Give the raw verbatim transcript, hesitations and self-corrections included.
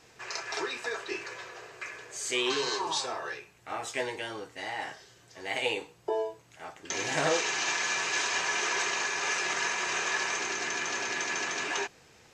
three fifty. See? Oh, sorry. I was gonna go with that. And that ain't up and down.